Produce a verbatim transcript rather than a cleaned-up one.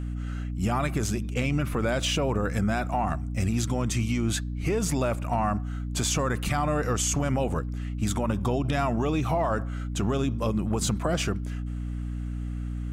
Yannick is aiming for that shoulder and that arm, and he's going to use his left arm to sort of counter it or swim over it. He's going to go down really hard to really, uh, with some pressure.